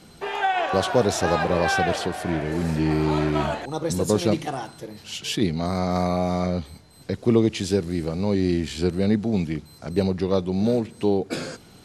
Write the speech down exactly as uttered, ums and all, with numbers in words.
La squadra è stata brava a saper soffrire, quindi... Una prestazione una di carattere. Sì, ma è quello che ci serviva. A noi ci servivano i punti, abbiamo giocato molto